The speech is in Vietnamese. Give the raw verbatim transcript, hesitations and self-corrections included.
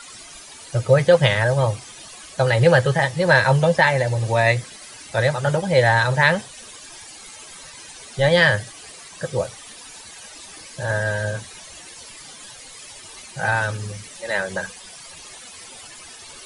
Rồi cuối chốt hạ đúng không? Câu này nếu mà tôi thắng, nếu mà ông đoán sai là mình què, còn nếu mà ông đoán đúng thì là ông thắng. Nhớ nha. Kết quả à, à, cái nào nè.